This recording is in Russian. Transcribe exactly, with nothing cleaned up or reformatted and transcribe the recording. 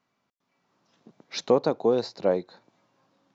что такое страйк